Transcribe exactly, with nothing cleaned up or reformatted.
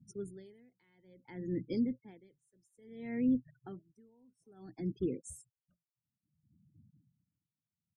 was later added as an independent subsidiary of Duo, Sloan and Pearce.